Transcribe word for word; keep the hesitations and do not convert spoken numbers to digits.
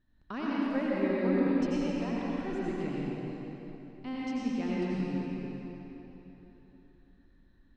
I am afraid we are going to be taken back to prison again. And he began to weep.